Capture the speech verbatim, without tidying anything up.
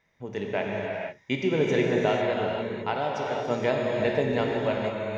తెలిపారు. ఇటీవల జరిగిన దాడులను అరాచకత్వంగా నెతన్యాహు వర్ణించారు.